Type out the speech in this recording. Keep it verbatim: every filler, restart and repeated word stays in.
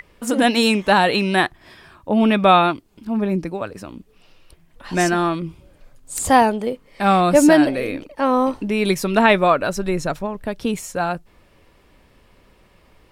Så den är inte här inne. Och hon är bara, hon vill inte gå liksom. Men alltså, um, Sandy. Ja, ja Sandy. Men, ja. Det är liksom, det här är vardag. Alltså det är så här, folk har kissat.